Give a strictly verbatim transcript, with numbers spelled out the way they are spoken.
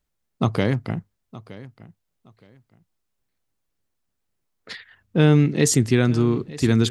Ok, ok, ok, ok, ok, ok. Hum, é assim, tirando, tirando as